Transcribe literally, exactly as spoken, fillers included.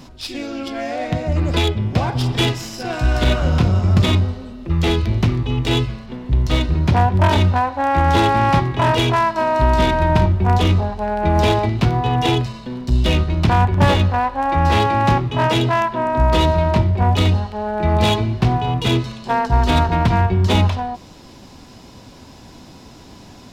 Children, watch this sound.